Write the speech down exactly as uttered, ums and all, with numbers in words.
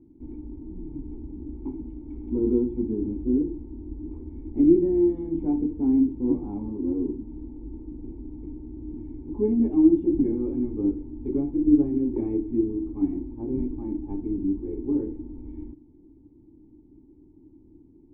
logos for businesses, and even traffic signs for our roads. According to Ellen Shapiro in her book, The Graphic Designer's Guide to Clients, How to Make Clients Happy and Do Great Work,